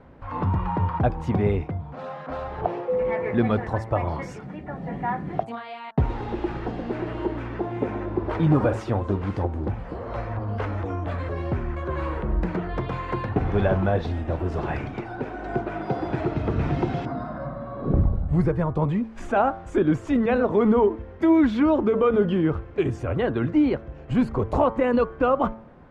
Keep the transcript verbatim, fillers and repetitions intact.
Activez le mode transparence. Innovation de bout en bout. De la magie dans vos oreilles. Vous avez entendu? Ça, c'est le signal Renault. Toujours de bon augure. Et c'est rien de le dire. Jusqu'au trente et un octobre,